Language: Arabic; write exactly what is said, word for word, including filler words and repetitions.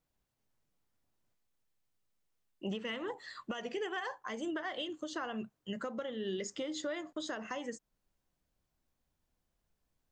دي فاهمه. وبعد كده بقى عايزين بقى ايه، نخش على، نكبر السكيل شويه، نخش على حيز.